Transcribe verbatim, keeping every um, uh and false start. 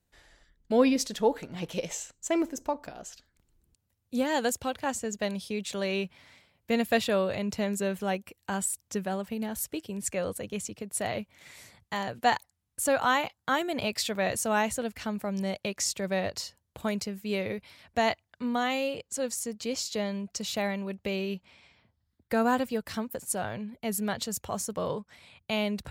more used to talking, I guess. Same with this podcast. Yeah, this podcast has been hugely beneficial in terms of like us developing our speaking skills, I guess you could say. Uh, but so I, I'm an extrovert, so I sort of come from the extrovert point of view. But my sort of suggestion to Sharon would be go out of your comfort zone as much as possible and